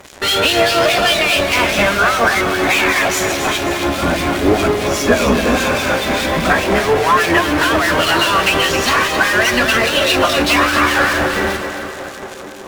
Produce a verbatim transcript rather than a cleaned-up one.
Illuminate at One cell. My new wand of power will allow me to suffer in the creation of a jar.